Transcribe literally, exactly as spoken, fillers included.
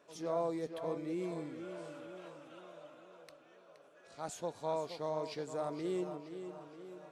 جای تو نیست. خس و خاشاک زمین